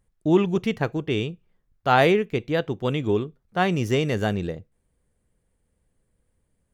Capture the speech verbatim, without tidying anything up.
ঊল গুঠি থাকোঁতেই তাইৰ কেতিয়া টোপনি গল তাই নিজেই নেজানিলে